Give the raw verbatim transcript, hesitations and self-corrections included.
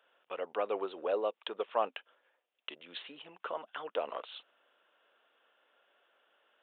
but our brother was well up to the front. Did you see him come out on us?"